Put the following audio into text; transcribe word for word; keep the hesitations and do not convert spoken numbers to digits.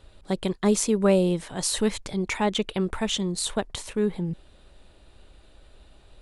Like an icy wave, a swift and tragic impression swept through him.